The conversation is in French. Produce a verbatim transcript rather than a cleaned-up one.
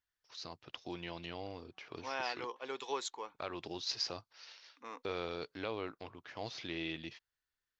C'est un peu trop gnangnan, heu, tu vois? Ouais, Je à je l'eau à l'eau de rose, quoi. à l'eau de rose, c'est ça. Mmh. Heu, là, ouais, en l'occurrence, les les